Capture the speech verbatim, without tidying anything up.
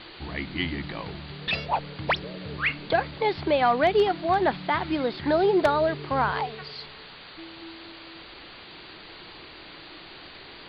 Right, here you go. Darkness may already have won a fabulous million dollar prize.